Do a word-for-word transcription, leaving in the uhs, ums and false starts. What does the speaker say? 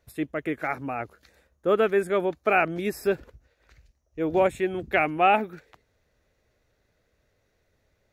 Assim, para aquele Camargo. Toda vez que eu vou pra missa, eu gosto de ir no Camargo.